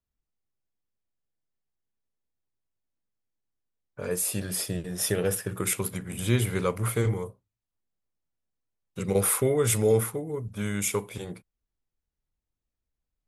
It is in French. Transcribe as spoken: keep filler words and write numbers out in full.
Euh, s'il, s'il, s'il reste quelque chose du budget, je vais la bouffer, moi. Je m'en fous, je m'en fous du shopping.